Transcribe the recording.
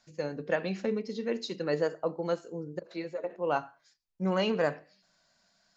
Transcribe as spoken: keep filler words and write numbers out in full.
Pensando, pra mim foi muito divertido, mas as algumas os desafios era pular. Não lembra?